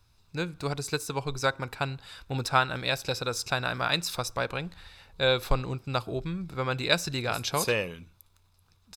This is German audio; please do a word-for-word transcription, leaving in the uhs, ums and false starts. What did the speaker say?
ne, du hattest letzte Woche gesagt, man kann momentan einem Erstklässler das kleine eins mal eins Fass beibringen, äh, von unten nach oben, wenn man die erste Liga das anschaut. Zählen.